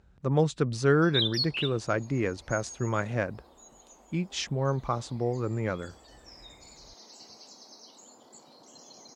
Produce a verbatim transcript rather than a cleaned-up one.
The most absurd and ridiculous ideas passed through my head, each more impossible than the other.